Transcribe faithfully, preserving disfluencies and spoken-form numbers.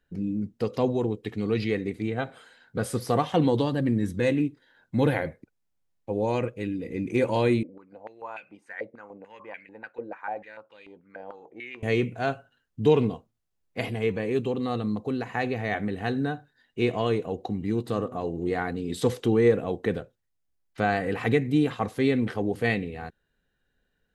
التطور والتكنولوجيا اللي فيها. بس بصراحة الموضوع ده بالنسبة لي مرعب. حوار الاي اي وان هو بيساعدنا وان هو بيعمل لنا كل حاجة. طيب ما هو ايه هيبقى دورنا؟ احنا هيبقى ايه دورنا لما كل حاجة هيعملها لنا اي اي او كمبيوتر او يعني سوفت وير او كده؟ فالحاجات دي حرفيا مخوفاني يعني.